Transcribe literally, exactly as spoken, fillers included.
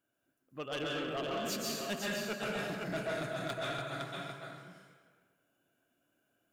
But I don't know what that means.